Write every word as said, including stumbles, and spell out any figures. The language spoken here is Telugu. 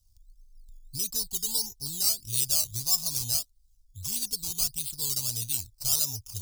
మీకు కుటుంబం ఉన్నా లేదా వివాహమైనా జీవిత బీమా తీసుకోవడం అనేది చాలా ముఖ్యం.